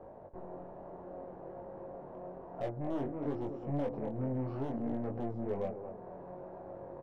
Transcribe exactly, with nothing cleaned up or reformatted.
Одно и то же смотрим, но неужели не надоело?